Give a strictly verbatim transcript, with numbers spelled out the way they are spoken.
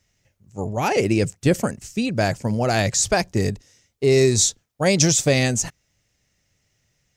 variety of different feedback from what I expected is Rangers fans